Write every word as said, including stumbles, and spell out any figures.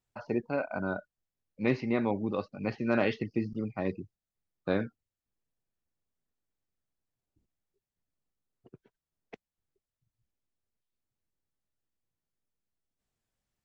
سيرتها انا ناسي ان هي موجوده اصلا، ناسي ان انا عشت الفيس دي من حياتي. فاهم؟